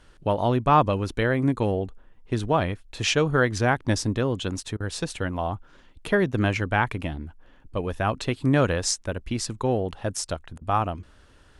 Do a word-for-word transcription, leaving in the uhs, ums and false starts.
While Ali Baba was burying the gold, his wife, to show her exactness and diligence to her sister-in-law, carried the measure back again, but without taking notice that a piece of gold had stuck to the bottom.